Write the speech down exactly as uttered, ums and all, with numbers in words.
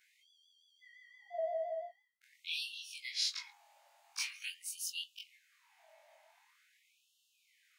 You finished two things this week.